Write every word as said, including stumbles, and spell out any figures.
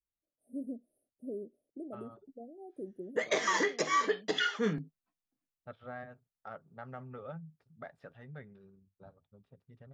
Thì nếu mà đi Ờ. phỏng vấn á, thì chỉ hỏi bạn bè. Thật ra, ờ, năm năm nữa bạn sẽ thấy mình là một người như thế nào?